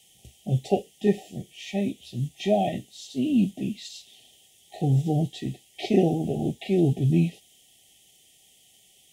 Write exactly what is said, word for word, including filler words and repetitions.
atop different shapes of giant sea beasts, cavorted, killed, or were killed beneath.